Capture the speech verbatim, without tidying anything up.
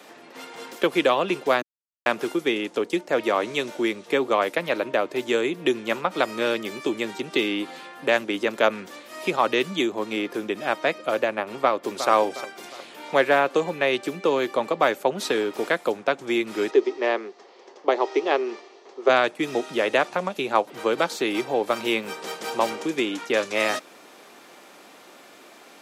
Trong khi đó, liên quan Nam, thưa quý vị, tổ chức theo dõi nhân quyền kêu gọi các nhà lãnh đạo thế giới đừng nhắm mắt làm ngơ những tù nhân chính trị đang bị giam cầm khi họ đến dự hội nghị thượng đỉnh a pếch ở Đà Nẵng vào tuần sau. Ngoài ra, tối hôm nay chúng tôi còn có bài phóng sự của các cộng tác viên gửi từ Việt Nam, bài học tiếng Anh và chuyên mục giải đáp thắc mắc y học với bác sĩ Hồ Văn Hiền. Mong quý vị chờ nghe.